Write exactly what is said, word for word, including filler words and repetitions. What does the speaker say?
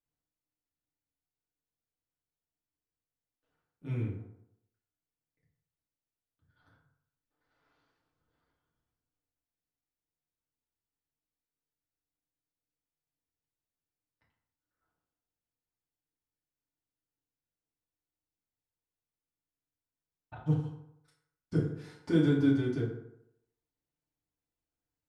对对对对对对，